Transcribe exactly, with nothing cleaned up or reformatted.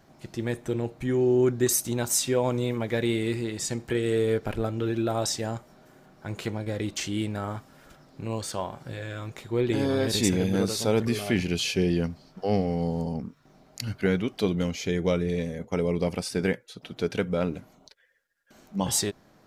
che ti mettono più destinazioni, magari sempre parlando dell'Asia, anche magari Cina, non lo so, eh, anche quelli Eh magari sì, sarebbero eh, da sarà controllare. difficile scegliere. Mo, eh, prima di tutto dobbiamo scegliere quale, quale valuta fra ste tre. Sono tutte e tre belle. Ma Eh sì.